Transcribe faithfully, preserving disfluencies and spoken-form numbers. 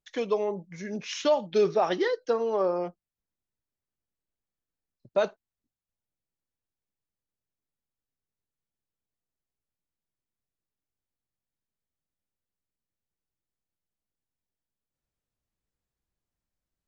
que dans une sorte de variette, hein, euh, pas,